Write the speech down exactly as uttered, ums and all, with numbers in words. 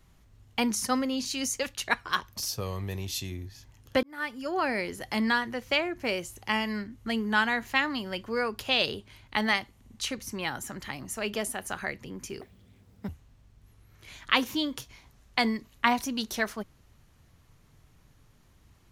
And so many shoes have dropped. So many shoes. But not yours, and not the therapist, and, like, not our family. Like, we're okay. And that trips me out sometimes. So I guess that's a hard thing, too. I think, and I have to be careful.